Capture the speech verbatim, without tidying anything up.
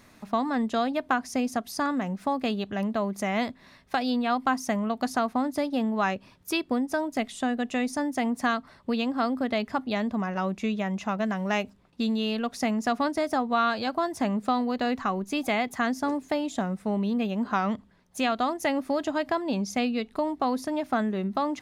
訪問咗一百四十三名科技業領導者，發現有八成六嘅受訪者認為資本增值稅嘅最新政策會影響佢哋吸引同埋留住人才嘅能力。然而，六成受訪者就話有關情況會對投資者產生非常負面嘅影響。自由黨政府早喺今年四月公布新一份聯邦